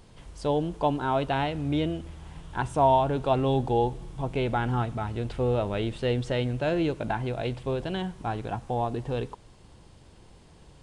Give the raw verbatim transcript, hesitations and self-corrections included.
xôm công áo tái miên à so rồi còn logo ok bàn hỏi bà dân thưa ở vậy xem xem tới vô cả đã vô ấy thưa thế nè bà vô cả po tôi thưa